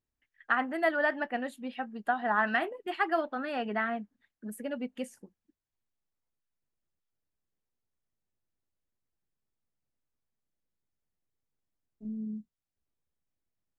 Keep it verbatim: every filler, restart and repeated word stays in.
عندنا الولاد ما كانوش بيحبوا يطاحوا العلم، مع ان دي حاجه وطنيه يا جدعان، بس كانوا بيتكسفوا. مم.